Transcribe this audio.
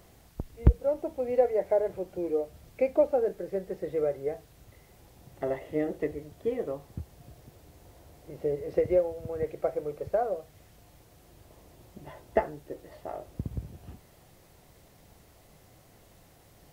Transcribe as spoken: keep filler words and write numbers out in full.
Si de pronto pudiera viajar al futuro, ¿qué cosas del presente se llevaría? A la gente que quiero. ¿Y se, sería un, un equipaje muy pesado? Bastante pesado.